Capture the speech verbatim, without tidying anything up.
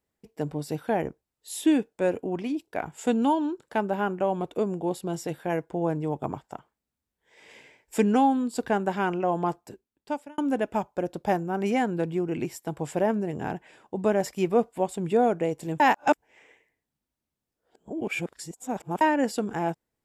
på sig själv superolika. För någon kan det handla om att umgås med sig själv på en yogamatta. För någon så kan det handla om att ta fram det där pappret och pennan igen där du gjorde listan på förändringar och börja skriva upp vad som gör dig till en vad är det som är